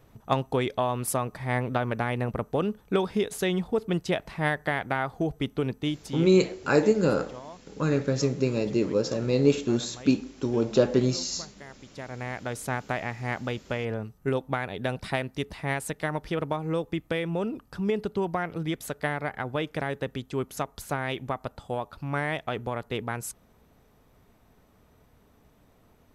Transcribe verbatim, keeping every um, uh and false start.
អង្គុយអមសងខាងដោយម្ដាយនិងប្រពន្ធលោកហៀកសេងហួតបញ្ជាក់ថាការដើរហួសពីទូនាទីជា Me I think uh, one impressive thing I did was I managed to speak to a Japanese ការពិចារណាដោយសារតែអាហារបីពេលលោកបានឲ្យដឹងថែមទៀតថាសកម្មភាពរបស់លោកពីពេលមុនគ្មានទទួលបានលៀបសក្ការៈអ្វីក្រៅតែពីជួយផ្សព្វផ្សាយវប្បធម៌ខ្មែរឲ្យបរទេសបាន